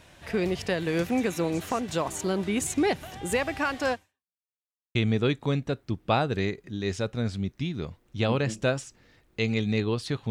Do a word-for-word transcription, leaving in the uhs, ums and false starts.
König der Löwen, gesungen von Jocelyn B. Smith. Sehr bekannte. Que me doy cuenta tu padre les ha transmitido y ahora estás en el negocio